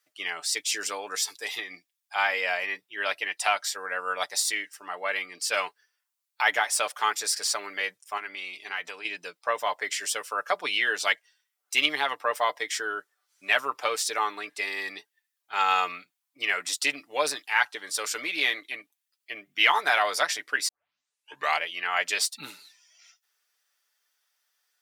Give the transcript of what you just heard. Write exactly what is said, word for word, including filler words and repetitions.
you know, six years old or something. And I, uh, and you're like in a tux or whatever, like a suit for my wedding. And so I got self-conscious because someone made fun of me and I deleted the profile picture. So for a couple of years, like didn't even have a profile picture, never posted on LinkedIn, um, you know, just didn't, wasn't active in social media. And, and, and beyond that, I was actually pretty about it. You know, I just, mm.